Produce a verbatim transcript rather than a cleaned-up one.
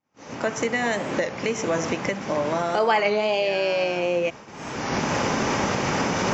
Consider that place was vacant for a while. A while, yeah, yeah, yeah, yeah, yeah.